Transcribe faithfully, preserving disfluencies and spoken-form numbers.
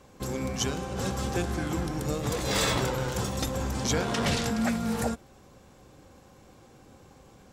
جاءت تتلوها